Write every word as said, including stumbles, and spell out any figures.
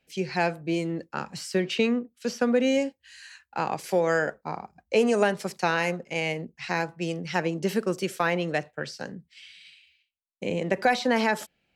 If you have been uh, searching for somebody uh, for uh, any length of time and have been having difficulty finding that person. And the question I have